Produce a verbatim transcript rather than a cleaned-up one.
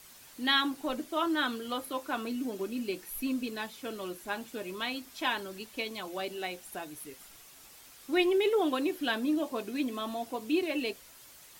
Nam kod tho nam loso kama iluongo ni Lake Simbi National Sanctuary ma ichano gi Kenya Wildlife Services. Winy miluongo ni flamingo kod winy mamoko biro e Lake